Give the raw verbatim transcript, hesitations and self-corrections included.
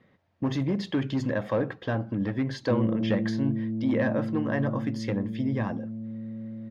Motiviert durch diesen Erfolg planten Livingstone und Jackson die Eröffnung einer offiziellen Filiale.